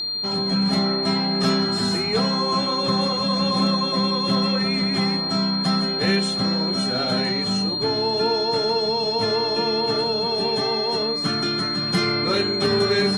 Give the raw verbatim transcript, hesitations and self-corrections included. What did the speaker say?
Si hoy escucháis su voz, no enmudezcáis